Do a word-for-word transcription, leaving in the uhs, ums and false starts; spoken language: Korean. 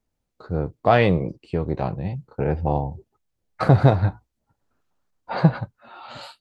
그 까인 기억이 나네. 그래서